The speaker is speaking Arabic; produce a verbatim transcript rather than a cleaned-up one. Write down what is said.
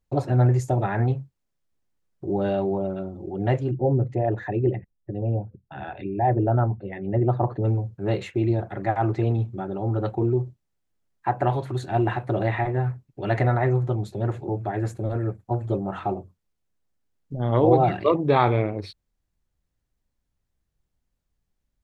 خلاص انا النادي استغنى عني، و... و... والنادي الام بتاع الخليج الاكاديميه، آه، اللاعب اللي انا يعني النادي اللي أنا خرجت منه زي اشبيليا ارجع له تاني بعد العمر ده كله، حتى لو اخد فلوس اقل، حتى لو اي حاجه، ولكن انا عايز افضل مستمر في اوروبا، عايز استمر في افضل مرحله. هو هو ده يعني الرد على